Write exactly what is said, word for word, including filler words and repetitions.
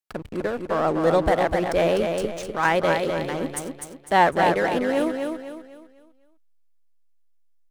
computer for a little bit every day to try to ignite that writer in you.